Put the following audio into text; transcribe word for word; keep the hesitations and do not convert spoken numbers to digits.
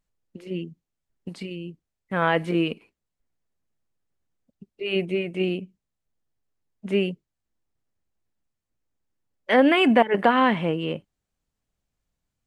जी जी। हाँ जी। जी जी जी जी। अ, नहीं, दरगाह है ये।